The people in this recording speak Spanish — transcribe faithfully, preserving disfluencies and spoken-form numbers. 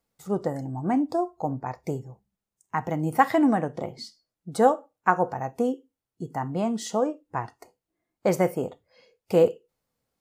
Disfrute del momento compartido. Aprendizaje número tres. Yo hago para ti y también soy parte. Es decir, que